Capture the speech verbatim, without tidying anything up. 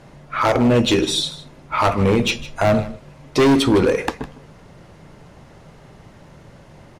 Harnages, Harnage and Tateville.